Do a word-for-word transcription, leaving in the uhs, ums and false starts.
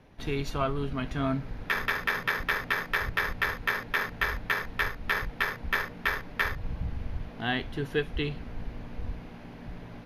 T, so I lose my tone. Alright, two fifty.